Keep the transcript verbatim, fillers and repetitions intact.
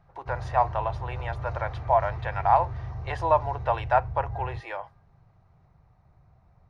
potencial de les línies de transport en general és la mortalitat per col·lisió.